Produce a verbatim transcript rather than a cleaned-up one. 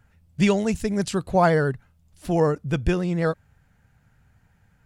The only thing that's required for the billionaire